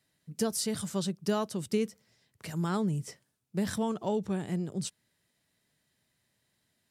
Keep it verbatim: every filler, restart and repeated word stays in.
dat zeg of als ik dat of dit. Heb ik helemaal niet. Ik ben gewoon open en ons.